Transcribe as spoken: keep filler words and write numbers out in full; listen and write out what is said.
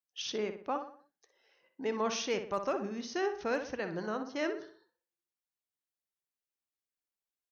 Skjepa. Vi må skjepa ta huset før fremmen han kjem.